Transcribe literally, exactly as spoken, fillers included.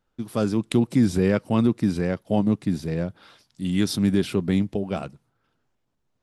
consigo fazer o que eu quiser, quando eu quiser, como eu quiser, e isso me deixou bem empolgado.